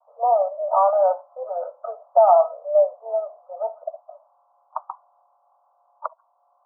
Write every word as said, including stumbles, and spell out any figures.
named in honor of Peter Gustav Lejeune Dirichlet.